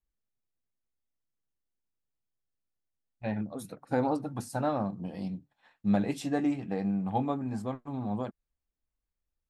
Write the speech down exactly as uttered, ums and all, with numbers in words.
فاهم قصدك فاهم قصدك بس انا ما- يعني ما لقيتش ده ليه، لان هما بالنسبه لهم الموضوع